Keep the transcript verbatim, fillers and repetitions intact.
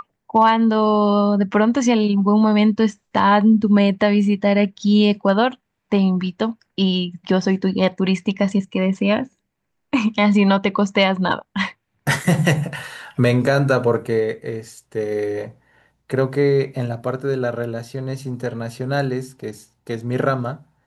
Cuando de pronto si en algún momento está en tu meta visitar aquí Ecuador, te invito y yo soy tu guía turística si es que deseas, así no te costeas nada. Me encanta porque este, creo que en la parte de las relaciones internacionales, que es, que es mi rama,